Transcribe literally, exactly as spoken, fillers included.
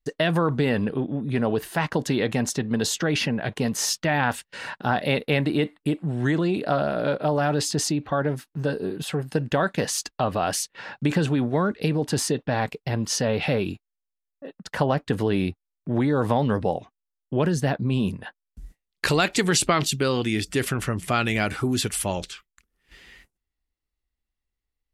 ever been, you know, with faculty against administration, against staff, uh, and, and it it really uh, allowed us to see part of the sort of the darkest of us, because we weren't able to sit back and say, hey, collectively, we are vulnerable. What does that mean? Collective responsibility is different from finding out who is at fault.